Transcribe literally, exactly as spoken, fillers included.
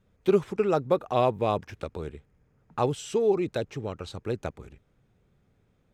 تٕرٛہ فُٹہٕ لگ بگ آب واب چھُ تپٲرۍ، اوٕ سورُے تتہِ چھُ واٹر سپلاے تپٲرۍ۔